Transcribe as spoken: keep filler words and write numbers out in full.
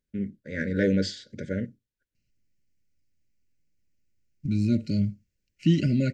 يعني لا يمس، انت فاهم. بالظبط اه. في هما